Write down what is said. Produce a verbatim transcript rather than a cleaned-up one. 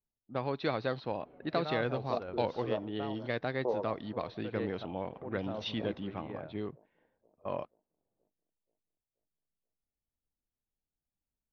然后就好像说，一到节日的话，哦，OK，你应该大概知道怡保是一个没有什么人气的地方嘛，就呃